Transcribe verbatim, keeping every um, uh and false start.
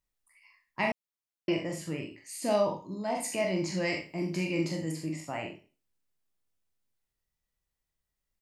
I'm it this week. So let's get into it and dig into this week's fight.